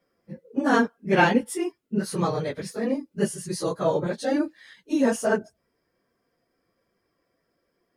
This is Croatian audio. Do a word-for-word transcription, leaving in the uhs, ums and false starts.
na granici, da su malo nepristojni, da se s visoka obraćaju i ja sad